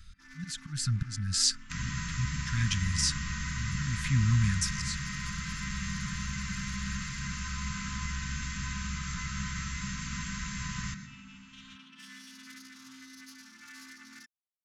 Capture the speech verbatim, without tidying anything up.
In this gruesome business, tragedies, and very few romances.